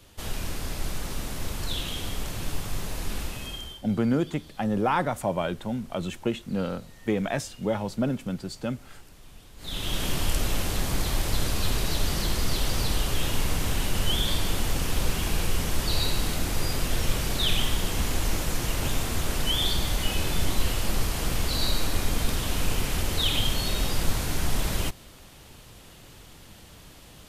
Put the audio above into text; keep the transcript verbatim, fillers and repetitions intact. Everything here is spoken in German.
Und benötigt eine Lagerverwaltung, also sprich eine W M S, Warehouse Management System,